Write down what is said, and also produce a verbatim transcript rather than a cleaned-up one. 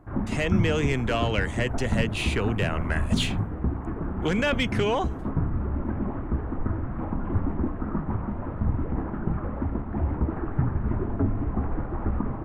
ten million dollar head-to-head showdown match. Wouldn't that be cool?